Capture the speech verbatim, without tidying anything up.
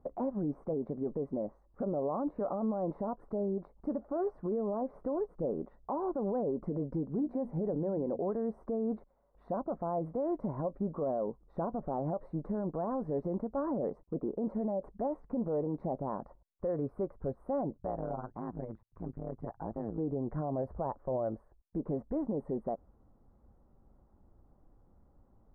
at every stage of your business, from the launch your online shop stage to the first real-life store stage, all the way to the did we just hit a million orders stage. Shopify is there to help you grow. Shopify helps you turn browsers into buyers with the internet's best converting checkout. thirty-six percent better on average compared to other leading commerce platforms. Because businesses that